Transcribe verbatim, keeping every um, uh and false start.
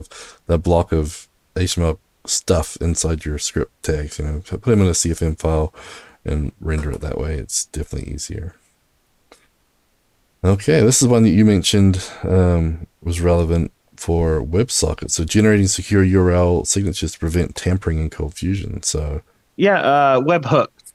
that block of H T M L stuff inside your script tags. You know, put them in a C F M file and render it that way. It's definitely easier. Okay, this is one that you mentioned um, was relevant for WebSocket. So generating secure U R L signatures to prevent tampering in Cold Fusion. So yeah, uh, webhooks.